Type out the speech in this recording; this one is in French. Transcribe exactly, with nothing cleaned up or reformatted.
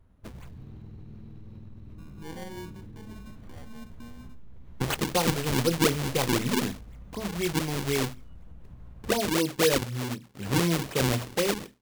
Quelque part, besoin de votre diagnostic cardiologique. Quand je lui ai demandé, quand l'auteur dit « je montre qu'à ma tête »,